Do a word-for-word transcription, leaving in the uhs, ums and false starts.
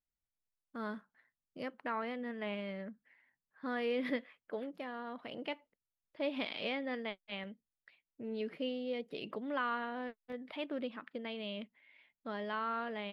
Ờ, gấp đôi á, nên là hơi cũng cho khoảng cách thế hệ á, nên là nhiều khi chị cũng lo thấy tôi đi học trên đây nè, rồi lo là